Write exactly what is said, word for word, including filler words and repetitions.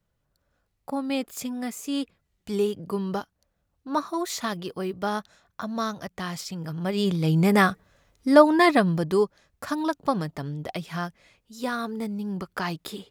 ꯀꯣꯃꯦꯠꯁꯤꯡ ꯑꯁꯤ ꯄ꯭ꯂꯦꯒꯒꯨꯝꯕ ꯃꯍꯧꯁꯥꯒꯤ ꯑꯣꯏꯕ ꯑꯃꯥꯡ ꯑꯇꯥꯁꯤꯡꯒ ꯃꯔꯤ ꯂꯩꯅꯅ ꯂꯧꯅꯔꯝꯕꯗꯨ ꯈꯪꯂꯛꯄ ꯃꯇꯝꯗ ꯑꯩꯍꯥꯛ ꯌꯥꯝꯅ ꯅꯤꯡꯕ ꯀꯥꯏꯈꯤ ꯫